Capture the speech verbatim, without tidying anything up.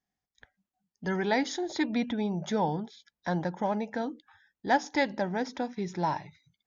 The relationship between Jones and the Chronicle lasted the rest of his life.